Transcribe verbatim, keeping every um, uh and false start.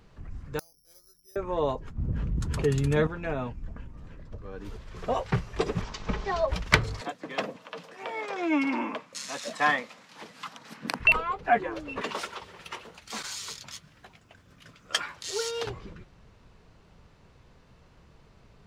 Don't ever give up, because you never know. Buddy. Oh! No. That's good. Mm. That's a tank. Dad. I got it.